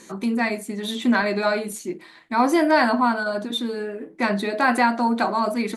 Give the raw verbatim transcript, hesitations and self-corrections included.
定在一起，就是去哪里都要一起。然后现在的话呢，就是感觉大家都找到了自己生